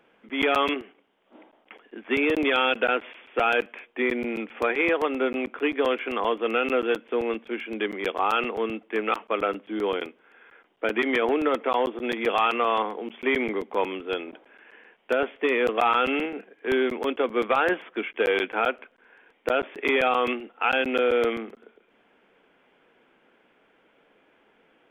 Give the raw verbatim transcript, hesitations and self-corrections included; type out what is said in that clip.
Wir sehen ja, dass seit den verheerenden kriegerischen Auseinandersetzungen zwischen dem Iran und dem Nachbarland Syrien, bei dem ja Hunderttausende Iraner ums Leben gekommen sind, dass der Iran äh, unter Beweis gestellt hat, dass er eine